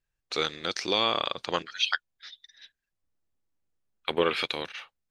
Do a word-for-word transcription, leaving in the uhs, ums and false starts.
نطلع طبعا مفيش حاجة. طابور الفطار.